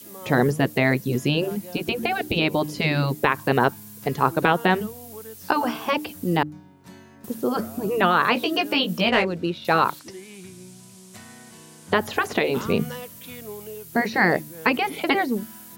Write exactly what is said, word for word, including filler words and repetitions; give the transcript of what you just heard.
terms that they're using, do you think they would be able to back them up and talk about them? Oh, heck no. Absolutely not. I think if they did, I would be shocked. That's frustrating to me. For sure. I guess if there's